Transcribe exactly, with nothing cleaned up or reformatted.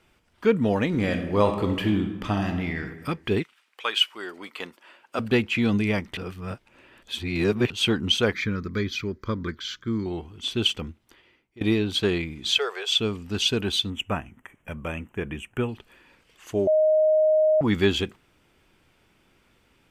Good morning and welcome to Pioneer Update, a place where we can update you on the act of uh, see a certain section of the Batesville Public School system. It is a service of the Citizens Bank, a bank that is built for we visit